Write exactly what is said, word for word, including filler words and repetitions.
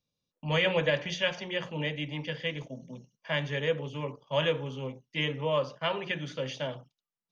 ما یه مدت پیش رفتیم یه خونه دیدیم که خیلی خوب بود، پنجره بزرگ، هال بزرگ، دلواز، همونی که دوست داشتم.